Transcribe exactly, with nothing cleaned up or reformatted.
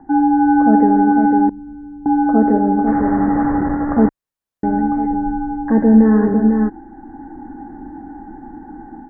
Adonai.